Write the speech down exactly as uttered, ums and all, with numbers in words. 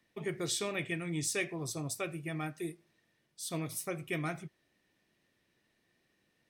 Poche persone che in ogni secolo sono stati chiamati, sono stati chiamati